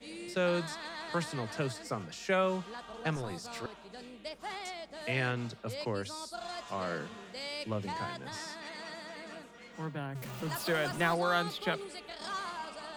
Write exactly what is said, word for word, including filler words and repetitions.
episodes, personal toasts on the show, Emily's drink, and, of course, our loving kindness. We're back. Let's do it. Now we're on to chapter...